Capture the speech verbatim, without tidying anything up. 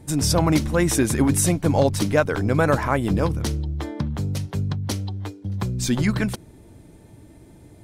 in so many places it would sync them all together, no matter how you know them. So you can